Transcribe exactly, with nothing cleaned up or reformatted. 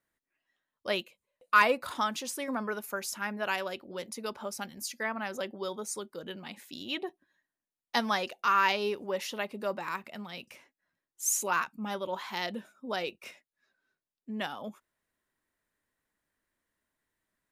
Like, I consciously remember the first time that I, like, went to go post on Instagram and I was like, will this look good in my feed? And, like, I wish that I could go back and, like, slap my little head. Like, no.